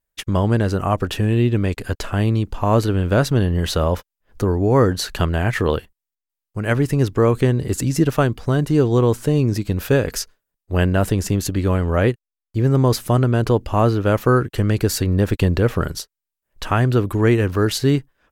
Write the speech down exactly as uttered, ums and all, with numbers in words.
moment as an opportunity to make a tiny positive investment in yourself, the rewards come naturally. When everything is broken, it's easy to find plenty of little things you can fix. When nothing seems to be going right, even the most fundamental positive effort can make a significant difference. Times of great adversity